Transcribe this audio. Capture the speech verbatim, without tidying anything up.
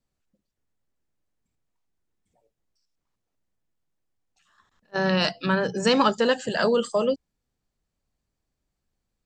آه، ما أنا زي ما قلت لك في الاول خالص.